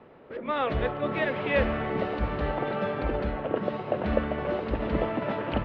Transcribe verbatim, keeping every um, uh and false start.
Hey, Mom, let's go get him, kid.